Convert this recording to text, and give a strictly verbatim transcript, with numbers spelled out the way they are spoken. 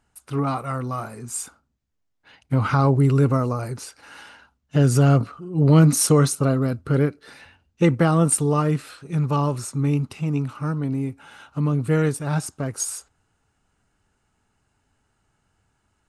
throughout our lives, you know, how we live our lives. As uh, one source that I read put it, a balanced life involves maintaining harmony among various aspects